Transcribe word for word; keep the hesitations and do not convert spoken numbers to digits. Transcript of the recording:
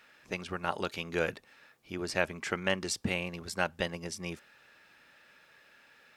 Things were not looking good. He was having tremendous pain. He was not bending his knee.